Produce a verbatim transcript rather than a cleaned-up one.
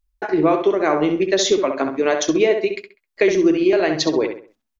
li va atorgar una invitació pel campionat soviètic que jugaria l'any següent.